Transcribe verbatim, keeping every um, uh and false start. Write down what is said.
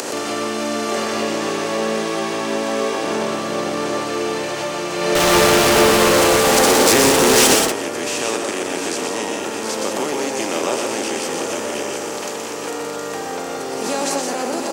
Я ушла на работу,